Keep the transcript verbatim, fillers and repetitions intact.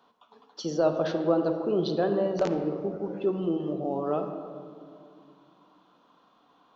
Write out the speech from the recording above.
kizafasha u Rwanda kwinjira neza mu bihugu byo mu Muhora